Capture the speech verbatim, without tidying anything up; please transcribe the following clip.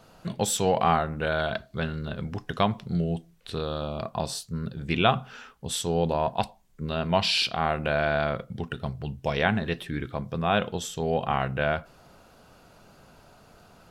Og så er det en bortekamp mot uh, Aston Villa, og så da attende mars er det bortekamp mot Bayern, returkampen der, og så er det